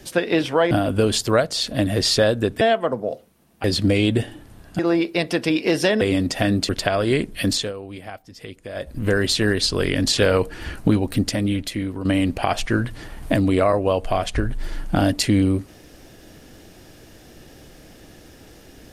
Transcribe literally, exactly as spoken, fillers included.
the Israeli uh, those threats and has said that inevitable has made Israeli entity is in they intend to retaliate, and so we have to take that very seriously. And so we will continue to remain postured, and we are well postured uh, to